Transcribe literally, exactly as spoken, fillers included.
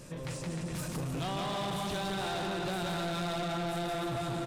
ناف کردم